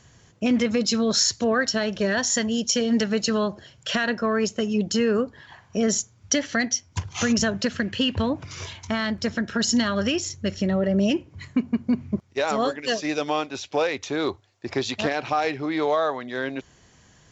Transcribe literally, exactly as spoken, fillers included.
individual sport, I guess, and each individual categories that you do is different, brings out different people and different personalities, if you know what I mean. Yeah, so we're going to see them on display too, because you can't hide who you are when you're in